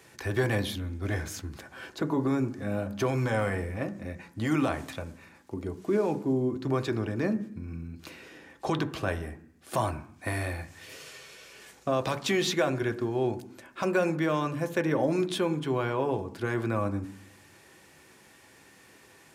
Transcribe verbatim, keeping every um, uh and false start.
대변해주는 노래였습니다. 첫 곡은 존 메어의 New Light라는 곡이었고요. 그 두 번째 노래는 음, 콜드플레이의 Fun. 네. 어, 박지윤 씨가 안 그래도 한강변 햇살이 엄청 좋아요. 드라이브 나오는